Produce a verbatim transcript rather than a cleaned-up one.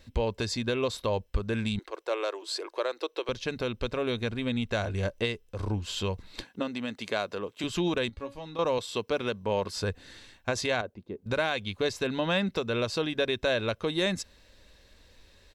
ipotesi dello stop dell'import alla Russia. Il quarantotto per cento del petrolio che arriva in Italia è russo, non dimenticatelo. Chiusura in profondo rosso per le borse asiatiche. Draghi, questo è il momento della solidarietà e l'accoglienza.